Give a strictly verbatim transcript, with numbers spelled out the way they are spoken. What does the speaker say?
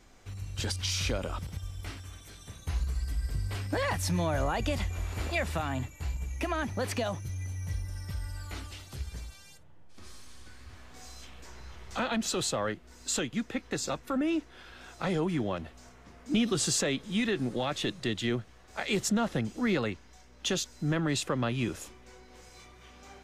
Just shut up. That's more like it. You're fine. Come on, let's go. I I'm so sorry. So you picked this up for me? I owe you one. Needless to say, you didn't watch it, did you? It's nothing, really. Just memories from my youth.